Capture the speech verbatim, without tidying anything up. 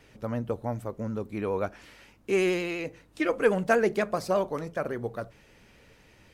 Departamento Juan Facundo Quiroga. Eh, quiero preguntarle qué ha pasado con esta revocatoria.